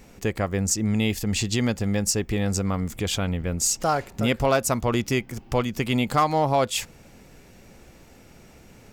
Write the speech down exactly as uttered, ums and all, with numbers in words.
polityka, więc im mniej w tym siedzimy, tym więcej pieniędzy mamy w kieszeni, więc tak, tak. nie polecam polityk, polityki nikomu, choć